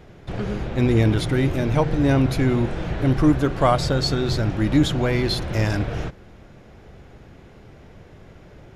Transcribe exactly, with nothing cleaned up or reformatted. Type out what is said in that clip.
mm-hmm. in the industry and helping them to improve their processes and reduce waste and